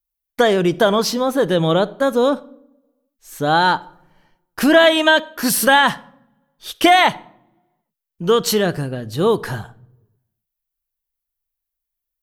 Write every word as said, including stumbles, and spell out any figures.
ったより楽しませてもらったぞ。さあ、クライマックスだ。引け！どちらかがジョーカー。